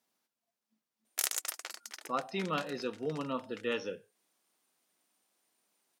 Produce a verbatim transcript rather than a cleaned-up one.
Fatima is a woman of the desert.